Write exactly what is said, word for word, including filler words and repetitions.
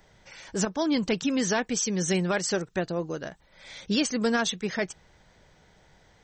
заполнен такими записями за январь сорок пятого года. Если бы наши пехотинцы